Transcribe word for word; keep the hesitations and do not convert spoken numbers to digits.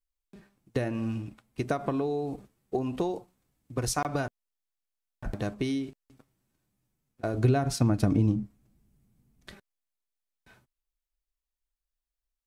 dan kita perlu untuk bersabar menghadapi uh, gelar semacam ini.